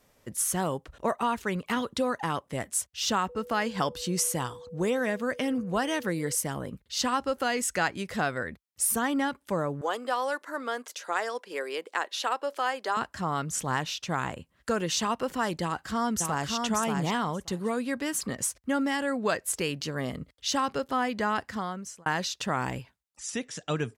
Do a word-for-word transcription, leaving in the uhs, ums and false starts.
soap, or offering outdoor outfits, Shopify helps you sell. Wherever and whatever you're selling, Shopify's got you covered. Sign up for a one dollar per month trial period at shopify.com slash try. Go to shopify.com slash try now to grow your business, no matter what stage you're in. Shopify.com slash try. Six out of